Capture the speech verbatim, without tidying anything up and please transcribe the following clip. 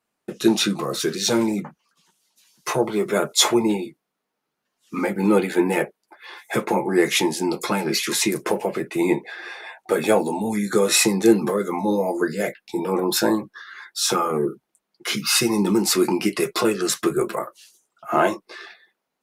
Didn't too much. So there's only probably about twenty, maybe not even that, hip hop reactions in the playlist. You'll see it pop up at the end. But yo, the more you guys send in, bro, the more I'll react. You know what I'm saying? So keep sending them in so we can get that playlist bigger, bro. Alright?